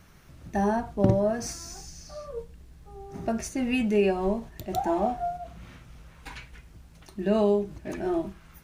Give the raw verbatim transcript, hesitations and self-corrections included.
Tapos, pag sa video, ito. Hello? Hello?